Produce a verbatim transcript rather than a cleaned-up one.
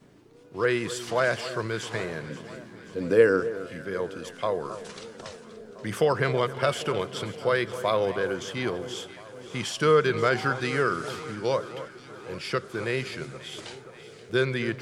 Rays flashed from his hand, and there he veiled his power. Before him went pestilence, and plague followed at his heels. He stood and measured the earth. He looked and shook the nations. Then the